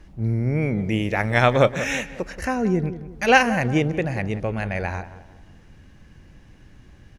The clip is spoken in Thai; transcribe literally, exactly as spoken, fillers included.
อืมดีจังครับข้าวเย็นแล้วอาหารเย็นนี่เป็นอาหารเย็นประมาณไหนล่ะครับ